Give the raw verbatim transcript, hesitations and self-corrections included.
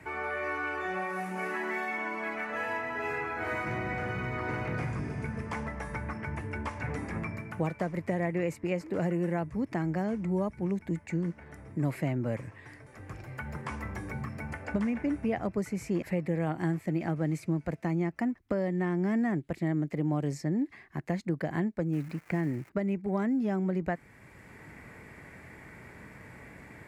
Warta Berita Radio S B S untuk hari Rabu tanggal dua puluh tujuh November. Pemimpin pihak oposisi federal Anthony Albanese mempertanyakan penanganan Perdana Menteri Morrison atas dugaan penyidikan penipuan yang melibat